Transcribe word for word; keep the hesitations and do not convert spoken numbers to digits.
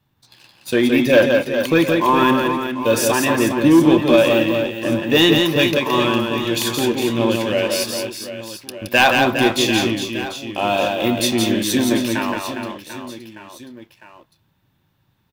So you need to click on the sign in with Google button and then click on your school email address. That will get you uh, into your Zoom account.